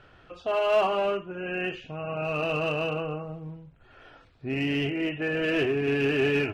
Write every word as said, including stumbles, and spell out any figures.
salvation. He did